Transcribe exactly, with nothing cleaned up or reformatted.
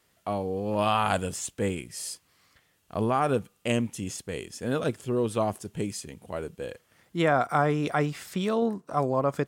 a lot of space, a lot of empty space, and it like throws off the pacing quite a bit. Yeah, I I feel a lot of it